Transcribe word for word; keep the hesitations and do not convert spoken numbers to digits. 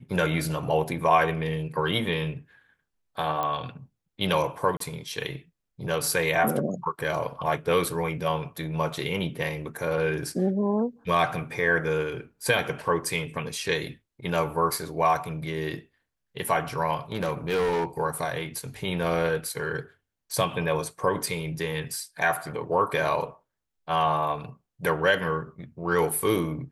you know, using a multivitamin or even, um, you know, a protein shake, you know, say after Yeah. workout, like those really don't do much of anything because Mm-hmm. when I compare the, say like the protein from the shake, you know, versus what I can get if I drank, you know, milk or if I ate some peanuts or something that was protein dense after the workout, um, the regular real food